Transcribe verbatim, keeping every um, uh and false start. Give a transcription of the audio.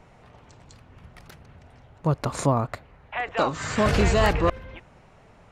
What the fuck? What the fuck is that, bro?